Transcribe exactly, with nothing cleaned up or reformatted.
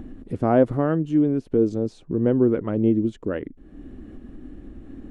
If I have harmed you in this business, remember that my need was great.